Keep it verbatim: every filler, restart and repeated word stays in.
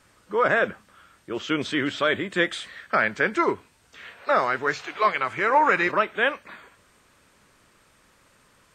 Go ahead. You'll soon see whose side he takes. I intend to. Now, I've wasted long enough here already. Right then.